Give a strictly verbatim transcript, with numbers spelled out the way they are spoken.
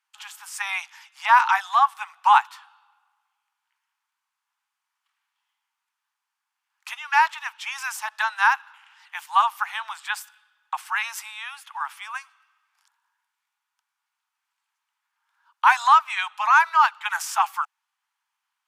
Just to say, yeah, I love them, but... Can you imagine if Jesus had done that? If love for him was just a phrase he used or a feeling? I love you, but I'm not going to suffer.